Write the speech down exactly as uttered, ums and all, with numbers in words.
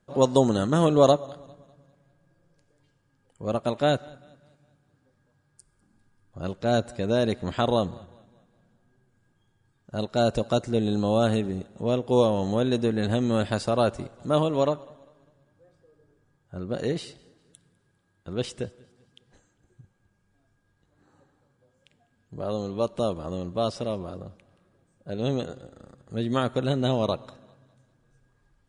والضمنة. ما هو الورق؟ ورق القات، والقات كذلك محرم. القات قتل للمواهب والقوى ومولد للهم والحسرات. ما هو الورق؟ الب... إيش؟ البشتة، بعضهم البطة، بعضهم الباصرة، بعضهم، المهم مجموعة كلها أنها ورق.